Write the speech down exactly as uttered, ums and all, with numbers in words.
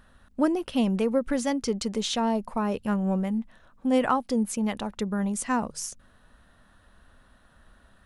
When they came, they were presented to the shy, quiet young woman whom they had often seen at Doctor Burney's house.